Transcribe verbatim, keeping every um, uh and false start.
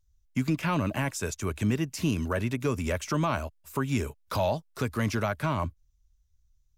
You can count on access to a committed team ready to go the extra mile for you. Call, click Grainger dot com,